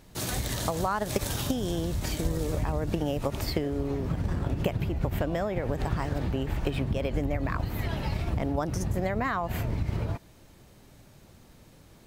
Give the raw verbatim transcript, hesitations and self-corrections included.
A lot of the key to our being able to uh, get people familiar with the Highland beef is you get it in their mouth. And once it's in their mouth,